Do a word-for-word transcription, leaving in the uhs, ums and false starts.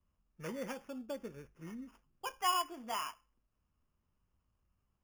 May I have some beverages, please? What the heck is that?